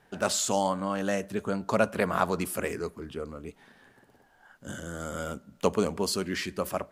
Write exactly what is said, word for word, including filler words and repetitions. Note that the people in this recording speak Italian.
da sono elettrico e ancora tremavo di freddo quel giorno lì. Uh, dopo di un po' sono riuscito a far